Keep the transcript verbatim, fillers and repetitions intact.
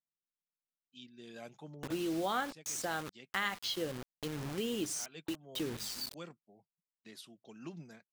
We want some action in these pictures.